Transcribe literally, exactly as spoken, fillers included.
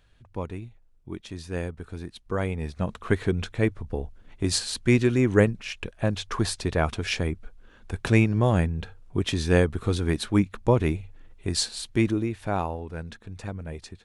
body, which is there because its brain is not quick and capable, is speedily wrenched and twisted out of shape. The clean mind, which is there because of its weak body, is speedily fouled and contaminated.